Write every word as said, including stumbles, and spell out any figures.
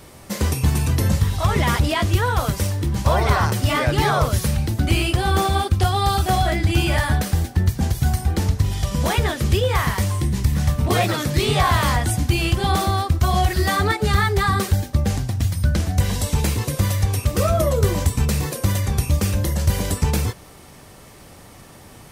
Hola y adiós. Hola y adiós. Digo todo el día. Buenos días. Buenos días. Digo por la mañana. ¡Uh!